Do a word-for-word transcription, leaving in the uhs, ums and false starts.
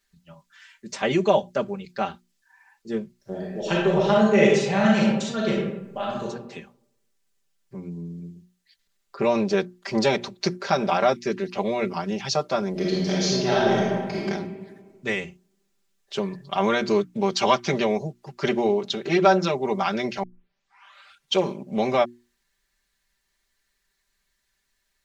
자유가 없다 보니까 이제 뭐 활동을 하는데 제한이 엄청나게 많은 것 같아요. 음, 그런 이제 굉장히 독특한 나라들을 경험을 많이 하셨다는 게 굉장히 신기하네요. 그러니까 네, 좀 아무래도 뭐 저 같은 경우 그리고 좀 일반적으로 많은 경우 좀 뭔가